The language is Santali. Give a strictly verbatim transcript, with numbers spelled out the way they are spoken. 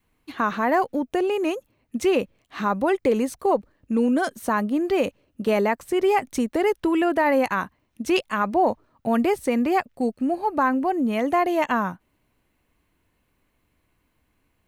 ᱦᱟᱦᱟᱲᱟᱜ ᱩᱛᱟᱹᱨ ᱞᱤᱱᱟᱹᱧ ᱡᱮ ᱦᱟᱵᱚᱞ ᱴᱮᱞᱤᱥᱠᱳᱯ ᱱᱩᱱᱟᱹᱜ ᱥᱟᱺᱜᱤᱧ ᱨᱮ ᱜᱮᱞᱟᱠᱥᱤ ᱨᱮᱭᱟᱜ ᱪᱤᱛᱟᱹᱨᱮ ᱛᱩᱞᱟᱹᱣ ᱫᱟᱲᱮᱭᱟᱜᱼᱟ ᱡᱮ ᱟᱵᱚ ᱚᱸᱰᱮ ᱥᱮᱱ ᱨᱮᱭᱟᱜ ᱠᱩᱠᱢᱩ ᱦᱚᱸ ᱵᱟᱝ ᱵᱚᱱ ᱧᱮᱞ ᱫᱟᱲᱮᱭᱟᱜᱼᱟ ᱾